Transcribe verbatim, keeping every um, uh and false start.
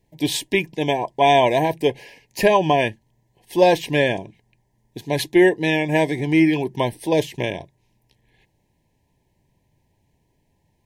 to speak them out loud. I have to tell my flesh man. It's my spirit man having a meeting with my flesh man.